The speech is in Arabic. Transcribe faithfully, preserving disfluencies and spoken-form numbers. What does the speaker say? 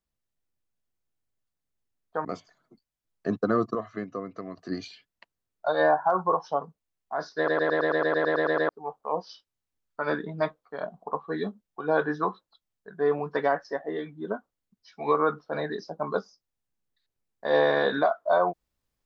كم. مثلا انت ناوي تروح فين؟ طب انت ما قلتليش. آه، حابب أروح شرم. عايز محتاج فنادق هناك خرافية، كلها ريزورت، اللي هي منتجعات سياحية كبيرة، مش مجرد فنادق سكن بس. آه لا